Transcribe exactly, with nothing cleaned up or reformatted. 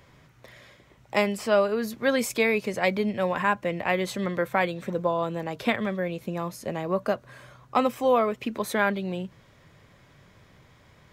And so it was really scary because I didn't know what happened. I just remember fighting for the ball, and then I can't remember anything else, and I woke up on the floor with people surrounding me.